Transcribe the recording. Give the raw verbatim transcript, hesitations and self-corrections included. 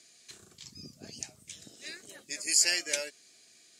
Did he say that?